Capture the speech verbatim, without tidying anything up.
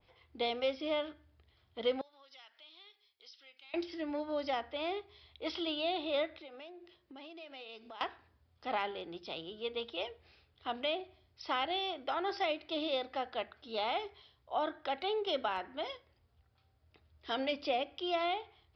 Damage hair remove हो जाते हैं, स्प्लिट एंड्स रिमूव हो जाते हैं, इसलिए हेयर ट्रिमिंग महीने में एक बार करा लेनी चाहिए। ये देखिए हमने सारे दोनों साइड के हेयर का कट किया है और कटिंग के बाद में हमने चेक किया है